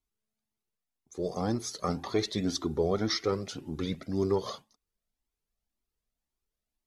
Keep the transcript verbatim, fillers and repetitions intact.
Wo einst ein prächtiges Gebäude stand, blieb nur noch